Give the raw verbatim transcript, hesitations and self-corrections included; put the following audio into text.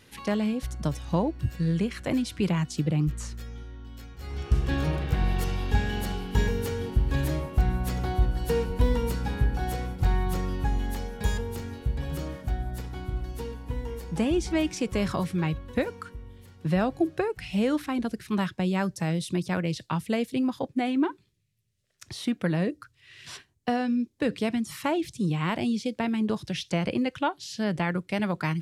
vertellen heeft dat hoop, licht en inspiratie brengt. Deze week zit tegenover mij Puk. Welkom Puk, heel fijn dat ik vandaag bij jou thuis met jou deze aflevering mag opnemen. Superleuk. Um, Puk, jij bent vijftien jaar en je zit bij mijn dochter Sterre in de klas. Uh, daardoor kennen we elkaar